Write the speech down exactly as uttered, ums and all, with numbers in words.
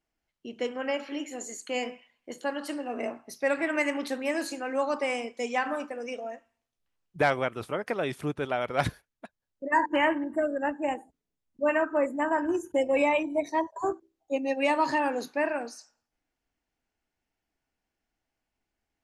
y tengo Netflix, así es que esta noche me lo veo. Espero que no me dé mucho miedo, si no luego te, te llamo y te lo digo, ¿eh? De acuerdo, espero que lo disfrutes, la verdad. Gracias, muchas gracias. Bueno, pues nada, Luis, te voy a ir dejando que me voy a bajar a los perros.